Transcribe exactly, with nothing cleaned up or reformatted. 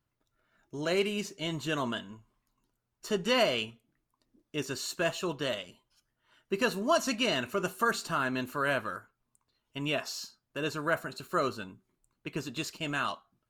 Ladies and gentlemen, today is a special day because once again, for the first time in forever, and yes, that is a reference to Frozen because it just came out